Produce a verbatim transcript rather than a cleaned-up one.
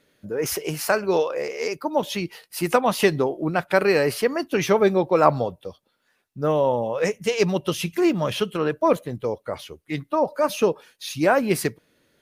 Es, es algo, es como si, si estamos haciendo unas carreras de cien metros y yo vengo con la moto. No, es, es motociclismo, es otro deporte en todos casos. En todos casos, si hay ese